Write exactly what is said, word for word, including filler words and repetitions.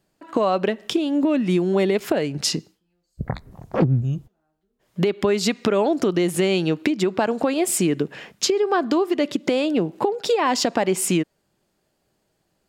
A cobra que engoliu um elefante. Uhum. Depois de pronto o desenho, pediu para um conhecido: tire uma dúvida que tenho, com o que acha parecido?